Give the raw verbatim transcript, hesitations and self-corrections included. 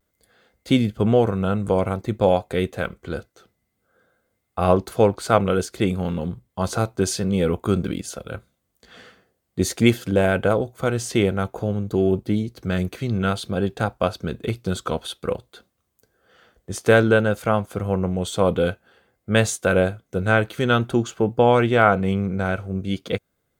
Tidigt på morgonen var han tillbaka i templet. Allt folk samlades kring honom och han satte sig ner och undervisade. De skriftlärda och fariseerna kom då dit med en kvinna som hade tappats med äktenskapsbrott. De ställde henne framför honom och sade: Mästare, den här kvinnan togs på bar gärning när hon gick äktenskap.